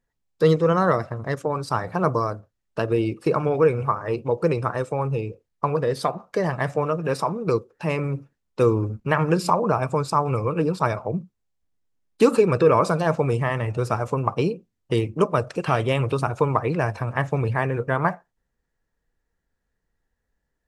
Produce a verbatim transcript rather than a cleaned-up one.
Tuy nhiên tôi đã nói rồi, thằng iPhone xài khá là bền. Tại vì khi ông mua cái điện thoại, một cái điện thoại iPhone thì ông có thể sống, cái thằng iPhone nó có thể sống được thêm từ năm đến sáu đời iPhone sau nữa, nó vẫn xài ổn. Trước khi mà tôi đổi sang cái iPhone mười hai này, tôi xài iPhone bảy, thì lúc mà cái thời gian mà tôi xài iPhone bảy là thằng iPhone mười hai nên được ra mắt.